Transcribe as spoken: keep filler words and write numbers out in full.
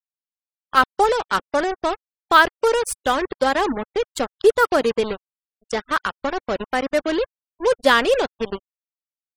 ଆପଣ ଆପଣଙ୍କ parkour stunt ଦ୍ୱାରା ମୋତେ ଚକିତ କରିଦେଲେ, ଯାହା ଆପଣ କରିପାରିବେ ବୋଲି ମୁଁ ଜାଣିନଥିଲି।